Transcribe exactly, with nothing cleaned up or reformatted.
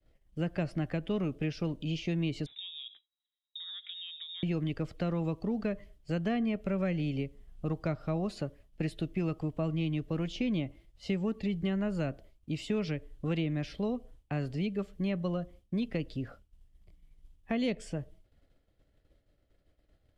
заказ на которую пришел еще месяц. Наемников второго круга задание провалили. Рука хаоса приступила к выполнению поручения всего три дня назад, и все же время шло, а сдвигов не было никаких. «Алекса!»